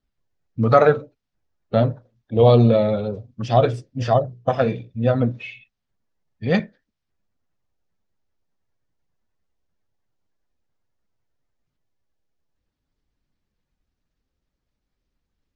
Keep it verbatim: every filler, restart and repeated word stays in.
مدرب، فاهم؟ اللي هو ال- مش عارف مش عارف راح يعمل ايه.